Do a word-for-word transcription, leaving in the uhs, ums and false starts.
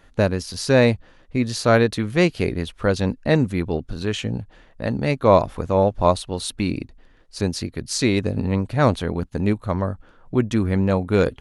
That is to say, he decided to vacate his present enviable position and make off with all possible speed, since he could see that an encounter with the newcomer would do him no good.